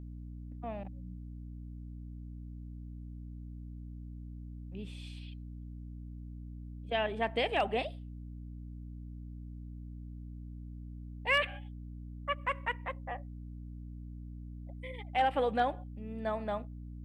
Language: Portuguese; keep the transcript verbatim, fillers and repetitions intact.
Bom, vixe. Já, já teve alguém? Ela falou não, não, não.